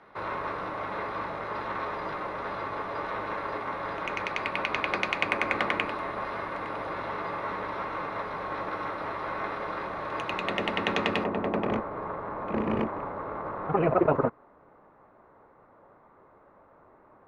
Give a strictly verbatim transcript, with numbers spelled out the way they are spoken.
Apa yang